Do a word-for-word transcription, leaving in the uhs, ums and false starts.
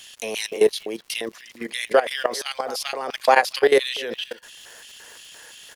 and it's week ten preview games right here on Sideline to Sideline, the Class three edition.